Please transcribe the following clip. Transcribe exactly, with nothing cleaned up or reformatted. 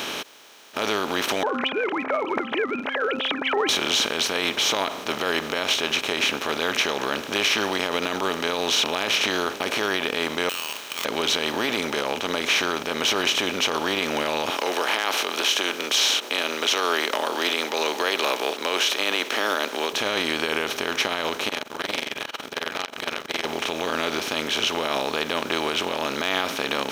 Other reforms that we thought would have given parents some choices as they sought the very best education for their children. This year we have a number of bills. Last year I carried a bill that was a reading bill to make sure that Missouri students are reading well. Over half of the students in Missouri are reading below grade level. Most any parent will tell you that if their child can't read, they're not going to be able to learn other things as well. They don't do as well in math, they don't